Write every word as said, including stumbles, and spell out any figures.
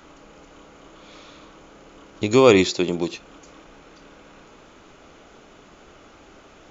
и говори что нибудь